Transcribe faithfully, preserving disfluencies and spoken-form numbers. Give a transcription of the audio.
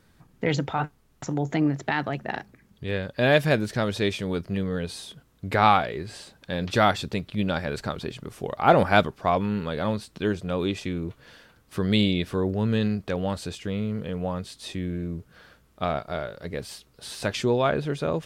there's a possible thing that's bad like that. Yeah, and I've had this conversation with numerous guys, and Josh, I think you and I had this conversation before. I don't have a problem. Like, I don't. There's no issue for me for a woman that wants to stream and wants to, uh, uh, I guess, sexualize herself.